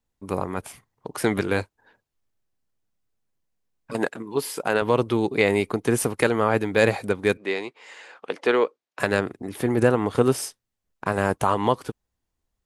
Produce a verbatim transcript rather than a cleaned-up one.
ده عامة، اقسم بالله. انا بص، انا برضو يعني كنت لسه بتكلم مع واحد امبارح ده بجد يعني. قلت له انا الفيلم ده لما خلص انا تعمقت